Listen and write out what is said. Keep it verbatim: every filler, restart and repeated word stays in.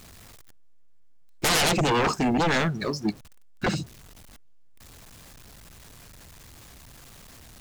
لا عليك تبقى اختي كبيرة يعني قصدي.